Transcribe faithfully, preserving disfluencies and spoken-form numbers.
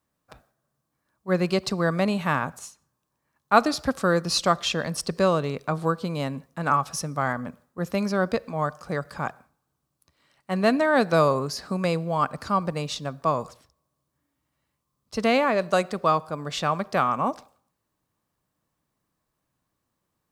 where they get to wear many hats. Others prefer the structure and stability of working in an office environment where things are a bit more clear-cut. And then there are those who may want a combination of both. Today I would like to welcome Rochelle McDonald,